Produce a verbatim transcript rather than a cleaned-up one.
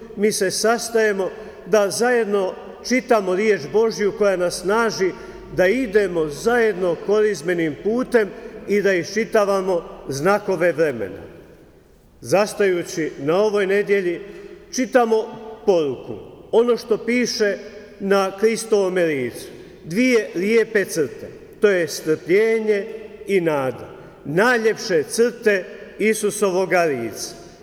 mi se sastajemo da zajedno čitamo riječ Božju koja nas snaži da idemo zajedno korizmenim putem i da iščitavamo znakove vremena. Zastajući na ovoj nedjelji čitamo poruku, ono što piše na Kristovom licu. Dvije lijepe crte, to je strpljenje i nada. Najljepše crte Isusovoga lica.